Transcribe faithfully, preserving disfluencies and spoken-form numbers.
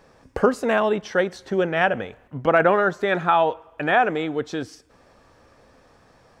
Personality traits to anatomy. But I don't understand how anatomy, which is